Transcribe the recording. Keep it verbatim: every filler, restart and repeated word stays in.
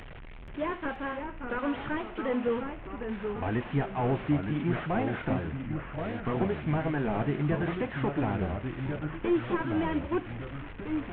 Ja, Papa. Warum schreist du denn so? Weil es hier aussieht wie im Schweinestall. Warum ist Marmelade in der Besteckschublade? Ich habe mir ein Brot...